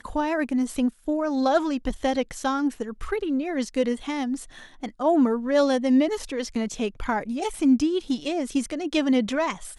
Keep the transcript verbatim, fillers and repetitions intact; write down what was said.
choir are going to sing four lovely, pathetic songs that are pretty near as good as hymns. And oh, Marilla, the minister is going to take part. Yes, indeed he is. He's going to give an address.